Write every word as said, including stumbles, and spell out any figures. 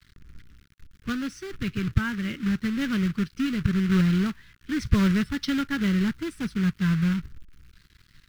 Quando seppe che il padre lo attendeva nel cortile per un duello, rispose facendo cadere la testa sulla tavola.